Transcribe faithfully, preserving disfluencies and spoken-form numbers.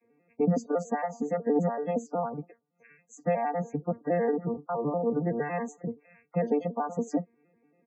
e nos processos de aprendizagem histórica. Espera-se, portanto, ao longo do bimestre, que a gente possa se